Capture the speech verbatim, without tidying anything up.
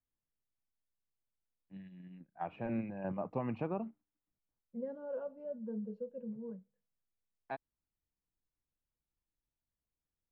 مم، عشان مقطوع من شجرة. يا نهار ابيض، ده انت شاطر موت.